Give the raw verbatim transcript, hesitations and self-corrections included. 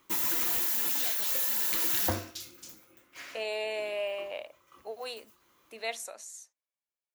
Eh, uy, diversos.